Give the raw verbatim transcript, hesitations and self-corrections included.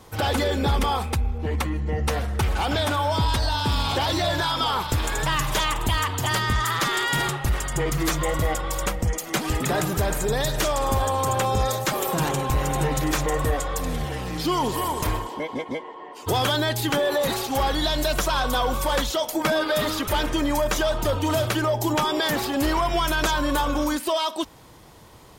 Tayenama. Ameno wala. Tayenama. That's that's leto. True. Wabana chibele, walilanda sana, ufaisho kubebeshi, pantu niwe fyoto, tule filo kunwa menshi, niwe mwana nani nangu iso aku